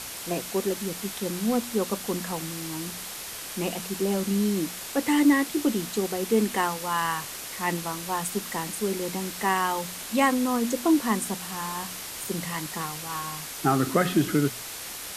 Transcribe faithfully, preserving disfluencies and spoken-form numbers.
และกฎระเบียบที่เข้มงวดเกี่ยวกับคนเข้าเมืองในอาทิตย์แล้วนี้ประธานาธิบดีโจไบเดนกล่าวว่าท่านหวังว่าสุดการช่วยเหลือดังกล่าวอย่างน้อยจะต้องผ่านสภาซึ่งท่านกล่าวว่า Now the question is for the